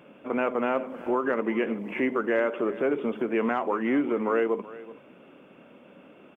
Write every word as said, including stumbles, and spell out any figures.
And up and up, we're going to be getting cheaper gas for the citizens because the amount we're using, we're able to